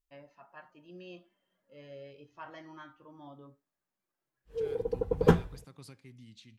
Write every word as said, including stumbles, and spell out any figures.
eh, fa parte di me eh, e farla in un altro modo. Certo, bella questa cosa che dici,